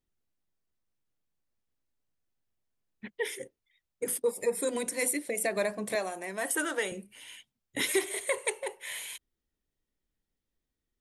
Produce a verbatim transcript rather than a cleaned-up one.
Eu fui, eu fui muito recifense agora contra ela, né? Mas tudo bem.